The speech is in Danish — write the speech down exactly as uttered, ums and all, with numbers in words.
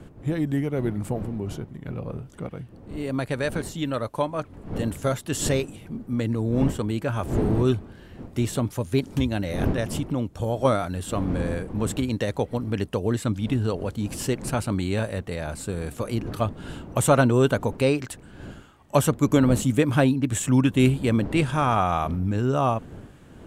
Her i ligger der vel en form for modsætning allerede, gør der ikke? Ja, man kan i hvert fald sige, at når der kommer den første sag med nogen, som ikke har fået det, som forventningerne er. Der er tit nogle pårørende, som øh, måske endda går rundt med lidt dårlig samvittighed over, at de ikke selv tager sig mere af deres øh, forældre. Og så er der noget, der går galt. Og så begynder man at sige, hvem har egentlig besluttet det? Jamen det har medarbejder